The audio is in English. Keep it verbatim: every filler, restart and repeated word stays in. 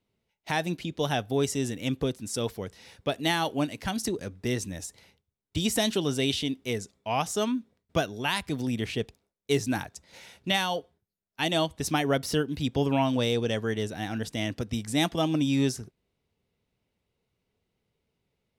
having people have voices and inputs and so forth. But now when it comes to a business, decentralization is awesome, but lack of leadership is not. Now, I know this might rub certain people the wrong way, whatever it is, I understand. But the example I'm going to use